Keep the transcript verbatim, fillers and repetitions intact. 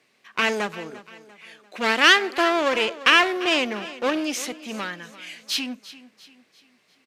al lavoro, quaranta ore almeno ogni settimana, cinquanta